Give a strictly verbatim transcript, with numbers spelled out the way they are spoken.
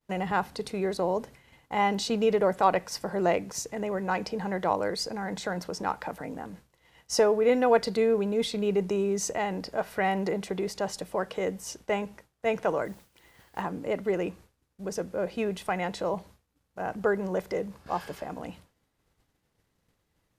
and a half to two years old, and she needed orthotics for her legs, and they were nineteen hundred dollars, and our insurance was not covering them. So we didn't know what to do. We knew she needed these, and a friend introduced us to four kids. Thank, thank the Lord. Um, it really was a, a huge financial uh, burden lifted off the family.